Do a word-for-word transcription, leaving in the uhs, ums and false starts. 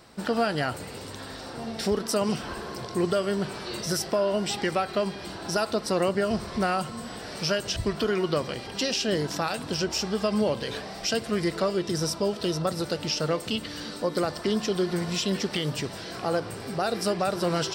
Twórcom, ludowym zespołom, śpiewakom za to, co robią na rzecz kultury ludowej. Cieszy fakt, że przybywa młodych. Przekrój wiekowy tych zespołów to jest bardzo taki szeroki, od lat pięciu do dziewięćdziesięciu pięciu, ale bardzo, bardzo nas